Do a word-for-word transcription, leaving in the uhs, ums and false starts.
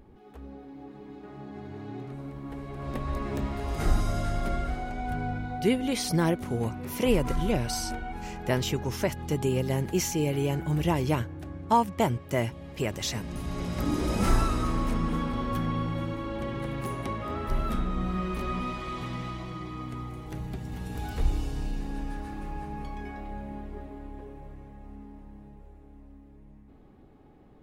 Du lyssnar på Fredlös, den tjugosjätte delen i serien om Raja av Bente Pedersen.